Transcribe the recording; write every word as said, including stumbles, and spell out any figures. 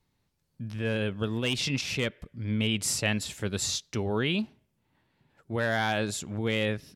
the relationship made sense for the story. Whereas with